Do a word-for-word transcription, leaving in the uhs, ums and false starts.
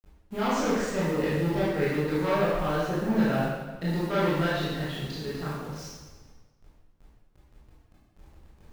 He also extended and redecorated the royal palace of Nineveh and devoted much attention to the temples.